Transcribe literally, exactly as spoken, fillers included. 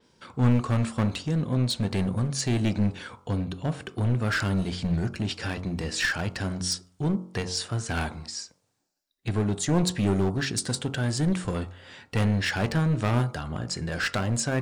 und konfrontieren uns mit den unzähligen und oft unwahrscheinlichen Möglichkeiten des Scheiterns und des Versagens. Evolutionsbiologisch ist das total sinnvoll, denn Scheitern war damals in der Steinzeit